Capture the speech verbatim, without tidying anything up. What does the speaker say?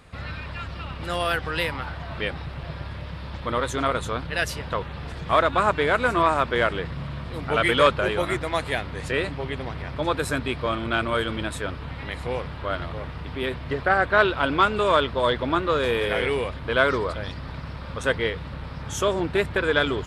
No va a haber problema. Bien. Bueno, ahora sí, un abrazo, ¿eh? Gracias. Chau. Ahora, ¿vas a pegarle o no vas a pegarle? Un poquito, a la pelota, un digo. Un poquito ¿no? más que antes. ¿Sí? Un poquito más que antes. ¿Cómo te sentís con una nueva iluminación? Mejor. Bueno. Mejor. Y, y estás acá al, al mando, al, al comando de, de la grúa. De la grúa. Sí. O sea que sos un tester de la luz.